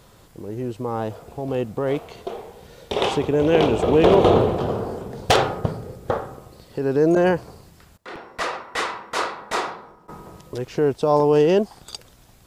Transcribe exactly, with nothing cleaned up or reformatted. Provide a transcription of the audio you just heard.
I'm going to use my homemade brake, stick it in there and just wiggle, hit it in there, make sure it's all the way in.